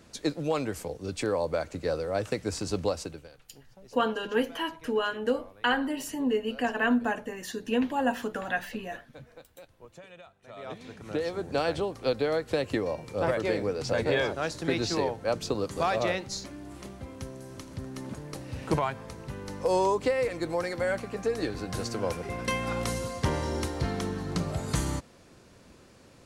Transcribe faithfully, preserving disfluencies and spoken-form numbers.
It's wonderful that you're all back together. I think this is a blessed event. Cuando no está actuando, Andersen dedica gran parte de su tiempo a la fotografía. David, Nigel, uh, Derek, thank you all uh, for you. being with us. Thank you. Nice to Good meet to you all. You. Absolutely. Bye, all gents. Right. Goodbye. Okay, and Good Morning America continues in just a moment.